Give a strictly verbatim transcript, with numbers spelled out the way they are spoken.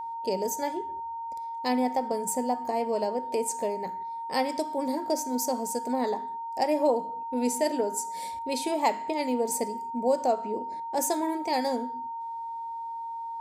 केलंच नाही. आणि आता बन्सलला काय बोलावं तेच कळेना आणि तो पुन्हा कसनुसं हसत म्हणाला, अरे हो विसरलोच, wish you happy anniversary both of you, असं म्हणून त्यानं